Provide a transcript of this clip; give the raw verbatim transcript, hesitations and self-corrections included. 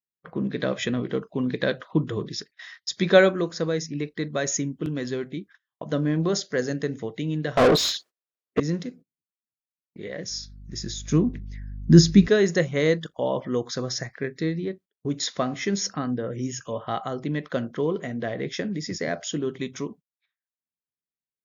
কোনকেইটা অপশ্যনৰ ভিতৰত কোনকেইটাত শুদ্ধ দিছে speaker of Lok Sabha is elected by simple majority of the members present and voting in the house, isn't it? Yes, this is true. The speaker is the head of Lok Sabha secretariat which functions under his or her ultimate control and direction. This is absolutely true.